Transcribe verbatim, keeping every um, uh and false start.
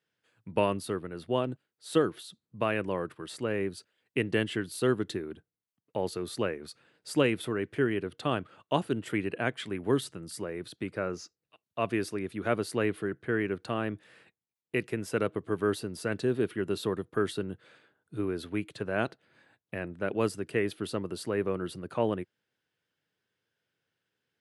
Bondservant is one. Serfs, by and large, were slaves. Indentured servitude, also slaves. Slaves for a period of time, often treated actually worse than slaves because, obviously, if you have a slave for a period of time, it can set up a perverse incentive if you're the sort of person who is weak to that. And that was the case for some of the slave owners in the colony.